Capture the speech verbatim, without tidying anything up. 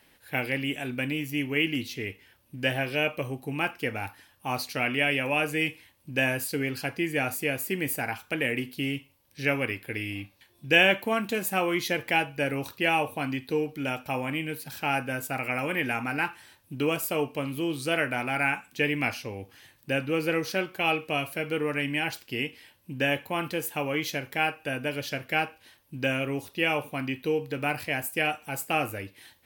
ښاغلي البنيزي ویلي چې د هغه په حکومت کې به استرالیا یوازې د سویل ختیځ اسیا سیمې سره خپل اړیکې ژورې کړي. د کوانټس هوایي شرکت د روغتیا او خوندیتوب له قوانینو څخه د سرغړونې له امله دوه سوه پنځوس زره ډالره جریمه شو. د دوه زره شل کال په فبروري میاشت کې د کوانټس هوایي شرکت دغه شرکت د روغتیا او خوندیتوب د برخې استازی